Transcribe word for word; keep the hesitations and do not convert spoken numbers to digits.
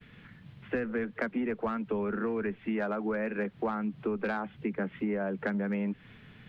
serve capire quanto orrore sia la guerra e quanto drastica sia il cambiamento